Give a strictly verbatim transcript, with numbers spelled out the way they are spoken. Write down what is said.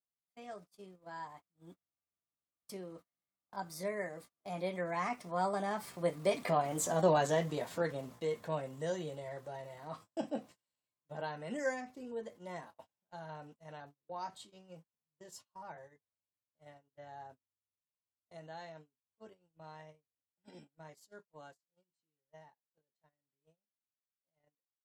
failed to uh, to observe and interact well enough with Bitcoins. Otherwise, I'd be a friggin' Bitcoin millionaire by now. But I'm interacting with it now, um, and I'm watching this hard, and uh, and I am putting my my surplus into that for the time being. And